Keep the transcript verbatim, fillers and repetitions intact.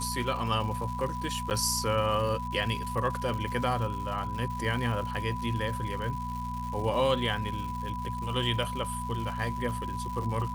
بُصّي لأ، أنا ما فكّرتش، بس آه، يعني اتفرّجت قبل كده على ال على النت يعني على الحاجات دي اللي هي في اليابان. هو آه، يعني ال التكنولوجي داخلة في كل حاجة، في السوبر ماركت